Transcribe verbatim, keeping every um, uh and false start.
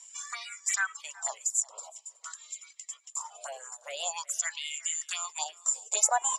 some pictures. Hurry, it's a big go home. This one